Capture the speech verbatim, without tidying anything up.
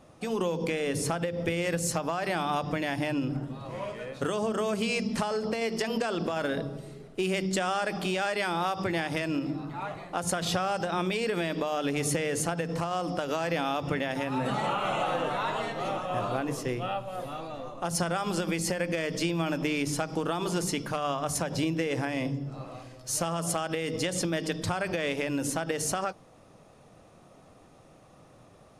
क्यों रोके साडे पैर सवारियां अपने हैं रोह रोही थलते जंगल पर इहे चार कियारियां अपने हैं असा शाद अमीर में बाल हिस्से साडे थाल तगारियां अपने हैं मेहरबानी से असा रमज विसर गए जीवन दी साकू रमज सिखा असा जींदे हैं साह साडे जिस्म च ठर गए हैं साडे साह